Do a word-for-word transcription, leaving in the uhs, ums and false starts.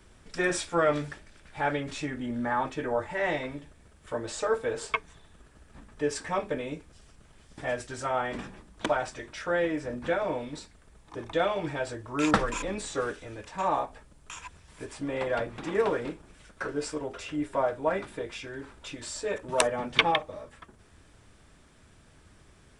this from having to be mounted or hanged from a surface, this company has designed plastic trays and domes. The dome has a groove or an insert in the top that's made ideally for this little T five light fixture to sit right on top of.